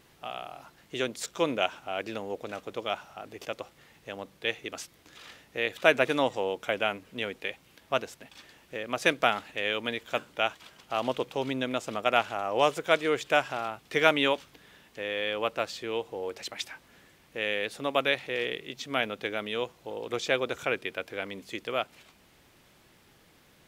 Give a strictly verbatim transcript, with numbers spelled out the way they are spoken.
非常に突っ込んだ議論を行うことができたと思っています。ふたりだけの会談においてはですね、先般お目にかかった元島民の皆様からお預かりをした手紙をお渡しをいたしました。その場でいちまいの手紙をロシア語で書かれていた手紙については